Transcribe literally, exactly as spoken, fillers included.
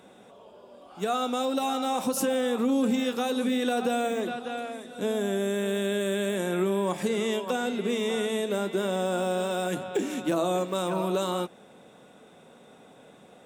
या मौलाना हुसैन रूही क़ल्बी लदैक, रूही क़ल्बी लदैक या मौलाना।